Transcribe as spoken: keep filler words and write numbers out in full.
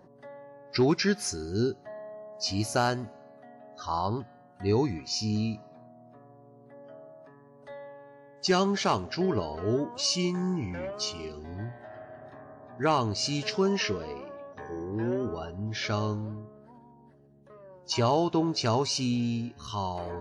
竹之词其三，唐·刘禹锡。江上朱楼新雨晴，让惜春水胡闻声。桥东桥西好